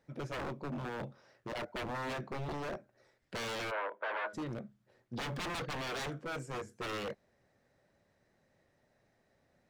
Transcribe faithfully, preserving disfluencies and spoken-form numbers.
empezado como la comida, comida, pero, pero así, ¿no? Yo por lo general, pues, este...